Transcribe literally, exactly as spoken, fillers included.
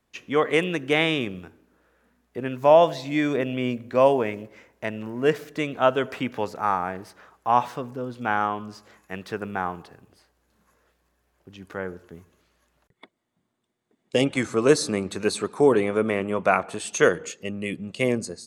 You're in the game. It involves you and me going and lifting other people's eyes off of those mounds and to the mountains. Would you pray with me? Thank you for listening to this recording of Emmanuel Baptist Church in Newton, Kansas.